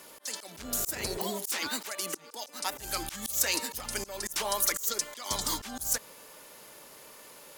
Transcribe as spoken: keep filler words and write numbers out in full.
Think I'm Wu-Tang, Wu-Tang, ready to ball. I think I'm Wu-Tang, dropping all these bombs like Saddam Hussein.